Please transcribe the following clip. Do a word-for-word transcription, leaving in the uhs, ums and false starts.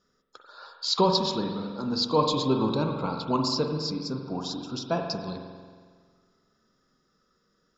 Scottish Labour and the Scottish Liberal Democrats won seven seats and four seats respectively.